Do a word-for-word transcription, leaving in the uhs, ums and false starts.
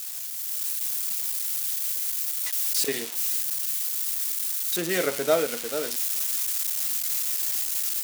Sí. Sí, sí, respetable, respetable.